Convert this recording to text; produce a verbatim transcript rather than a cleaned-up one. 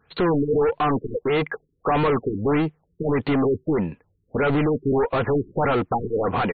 So मेरो अंक एक, कमलको दुई अनि तिम्रो तीन। रविले कुरो अझै सरल पारेर भन्यो।